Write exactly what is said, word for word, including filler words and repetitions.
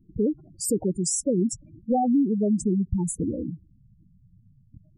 Sokoto State, where he eventually passed away.